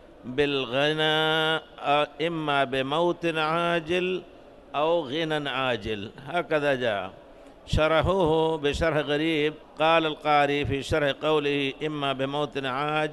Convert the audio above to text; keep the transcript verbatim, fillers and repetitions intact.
बिलगना इम्मा बिमौतिन आजिल औ गिनन आजिल हकदा जा शरहुहु बिशरह गरीब क़ाल अल क़ारी फ़ी शरह क़ौलिही इम्मा बिमौतिन आजिल